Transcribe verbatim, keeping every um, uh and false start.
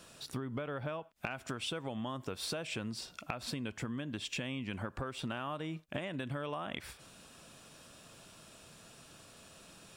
through BetterHelp. After several months of sessions, I've seen a tremendous change in her personality and in her life.